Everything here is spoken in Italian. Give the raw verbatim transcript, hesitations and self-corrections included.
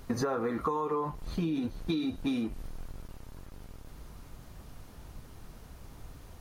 Iniziava il coro hi hi hi.